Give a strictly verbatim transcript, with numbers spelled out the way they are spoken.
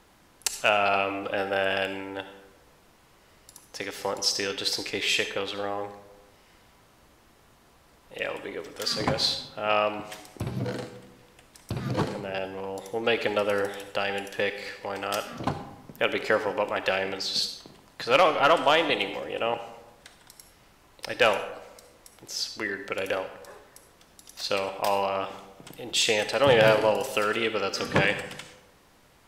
Um, and then take a flint and steel just in case shit goes wrong. Yeah, we'll be good with this, I guess. Um, and then we'll, we'll make another diamond pick. Why not? Gotta be careful about my diamonds, just because I don't, I don't mine anymore, you know? I don't. It's weird, but I don't. So I'll uh, enchant. I don't even have level thirty, but that's okay.